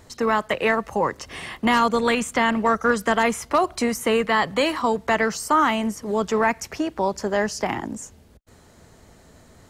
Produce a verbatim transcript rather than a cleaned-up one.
throughout the airport. Now, the Laystand workers that I spoke to say that they hope better signs will direct people to their stands.